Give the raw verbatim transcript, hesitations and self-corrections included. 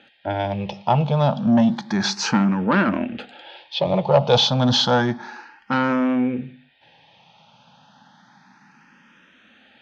And I'm going to make this turn around. So I'm going to grab this, I'm going to say, um,